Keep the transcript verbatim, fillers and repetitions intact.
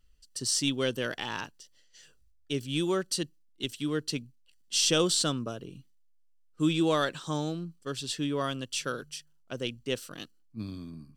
to see where they're at. If you were to if you were to show somebody who you are at home versus who you are in the church, are they different? Mm.